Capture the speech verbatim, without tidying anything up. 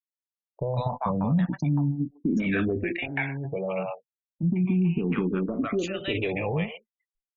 Có khoảng trong chị này là người tuổi thanh gọi là cái cái kiểu kiểu kiểu vẫn chưa kiểu hiểu hiểu ấy,